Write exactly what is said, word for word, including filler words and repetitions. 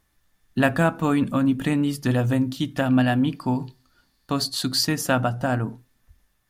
La kapojn oni prenis de la venkita malamiko post sukcesa batalo.